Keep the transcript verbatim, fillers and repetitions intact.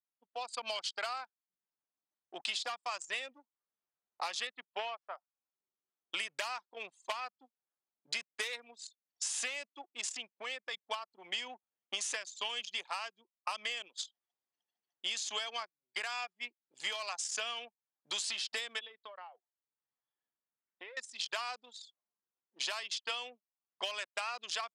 possa mostrar o que está fazendo, a gente possa lidar com o fato de termos cento e cinquenta e quatro mil em sessões de rádio a menos. Isso é uma grave violação do sistema eleitoral. Esses dados já estão coletados, já